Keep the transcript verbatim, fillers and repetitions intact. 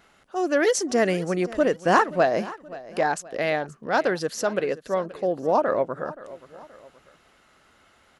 Oh, there isn't any when you put it that way, gasped Anne, rather as if somebody had thrown cold water over her.